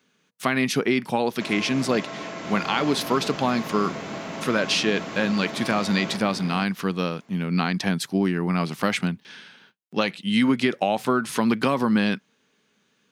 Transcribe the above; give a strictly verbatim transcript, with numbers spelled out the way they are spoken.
financial aid qualifications. Like when I was first applying for, for that shit in like two thousand eight, two thousand nine for the, you know, nine ten school year when I was a freshman, like you would get offered from the government